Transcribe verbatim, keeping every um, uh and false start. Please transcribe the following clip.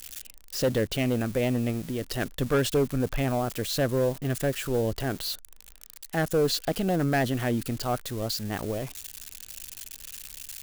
said D'Artagnan, abandoning the attempt to burst open the panel after several ineffectual attempts. Athos, I cannot imagine how you can talk to us in that way.